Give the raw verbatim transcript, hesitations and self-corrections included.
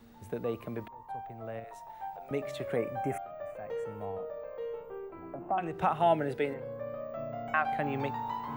is that they can be built up in layers. A mixture create different effects and more. And finally, Pat Harmon has been, how can you mix